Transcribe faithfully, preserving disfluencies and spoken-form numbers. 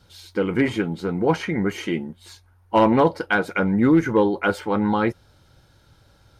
televisions and washing machines are not as unusual as one might